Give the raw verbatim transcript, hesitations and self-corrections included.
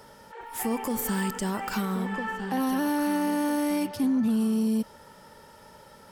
Vocalfied dot com. I can hear